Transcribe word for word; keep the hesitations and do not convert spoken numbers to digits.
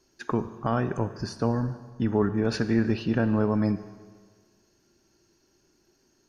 disco Eye of the Storm y volvió a salir de gira nuevamente.